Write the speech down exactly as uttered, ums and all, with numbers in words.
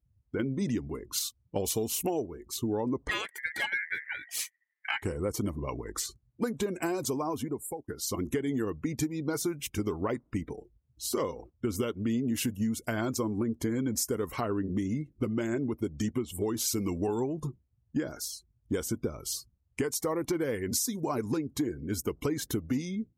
then medium wigs, also small wigs who are on the path to becoming big wigs. Okay, that's enough about wigs. LinkedIn Ads allows you to focus on getting your B two B message to the right people. So, does that mean you should use ads on LinkedIn instead of hiring me, the man with the deepest voice in the world? Yes. Yes, it does. Get started today and see why LinkedIn is the place to be